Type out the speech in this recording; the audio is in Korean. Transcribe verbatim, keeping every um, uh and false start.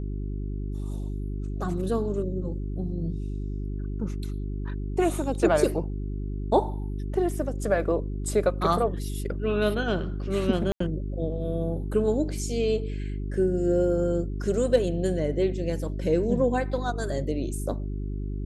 남자로, 어, 스트레스 받지 혹시, 말고, 어? 스트레스 받지 말고 즐겁게 아, 풀어보십시오. 그러면은, 그러면은, 어, 그러면 혹시 그 그룹에 있는 애들 중에서 배우로 응. 활동하는 애들이 있어?